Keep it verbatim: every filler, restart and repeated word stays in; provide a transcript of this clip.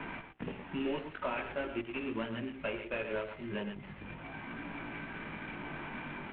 Most cards are between one and five paragraphs in length.